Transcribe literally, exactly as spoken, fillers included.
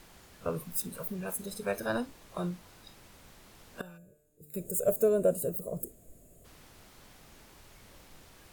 glaube ich, mit ziemlich offenem Herzen durch die Welt renne. Und äh, ich krieg des Öfteren dadurch einfach auch